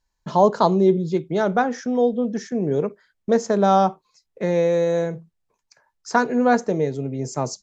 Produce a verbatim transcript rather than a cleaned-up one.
Halk anlayabilecek mi? Yani ben şunun olduğunu düşünmüyorum. Mesela e, sen üniversite mezunu bir insansın.